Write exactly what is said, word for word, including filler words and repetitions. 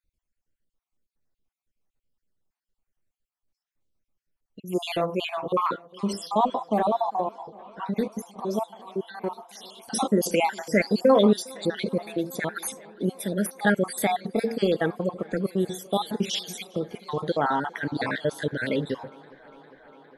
Vero, vero, ma non so, però a me questa cosa non, non so come spiegare, cioè io ogni stagione che iniziava, iniziava speravo sempre che la nuova protagonista riuscisse in qualche modo a cambiare, a salvare i giorni.